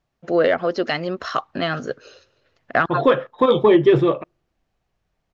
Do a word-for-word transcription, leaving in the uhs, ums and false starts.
部位，然后就赶紧跑那样子。然后会会不会就是说